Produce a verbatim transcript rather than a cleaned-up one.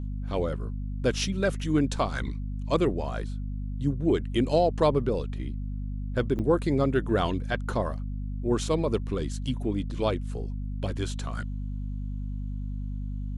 however, that she left you in time. Otherwise, you would, in all probability, have been working underground at Kara, or some other place equally delightful by this time.